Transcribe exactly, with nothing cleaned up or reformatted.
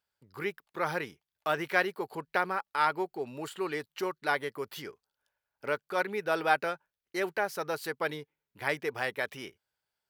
Greek प्रहरी अधिकारीको खुट्टामा आगोको मुस्लोले चोट लागेको थियो र कर्मी दलबाट एउटा सदस्य पनि घाइते भएका थिए।